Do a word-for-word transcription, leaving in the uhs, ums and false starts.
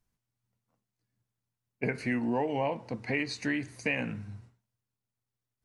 If you roll out the pastry thin.